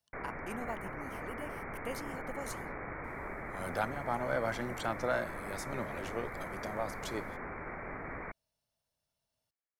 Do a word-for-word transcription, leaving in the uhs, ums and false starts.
a inovativních lidech, kteří ho tvoří. Dámy a pánové, vážení přátelé, já se jmenuji Aleš Vlk a vítám vás při